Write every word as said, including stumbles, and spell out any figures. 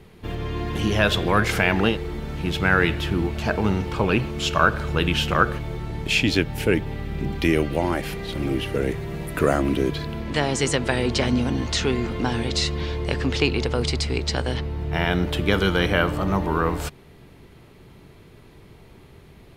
He has a large family. He's married to Catelyn Tully Stark, Lady Stark. She's a very dear wife, someone who's very grounded. Theirs is a very genuine, true marriage. They're completely devoted to each other. And together they have a number of